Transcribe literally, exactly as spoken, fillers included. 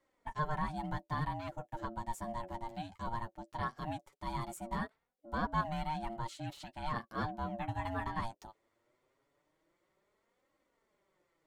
ಅವರ ಎಂಬತ್ತಾರನೇ ಹುಟ್ಟುಹಬ್ಬದ ಸಂದರ್ಭದಲ್ಲಿ ಅವರ ಪುತ್ರ ಅಮಿತ್ ತಯಾರಿಸಿದ ಬಾಬಾ ಮೇರೆ ಎಂಬ ಶೀರ್ಷಿಕೆಯ ಆಲ್ಬಂ ಬಿಡುಗಡೆ ಮಾಡಲಾಯಿತು.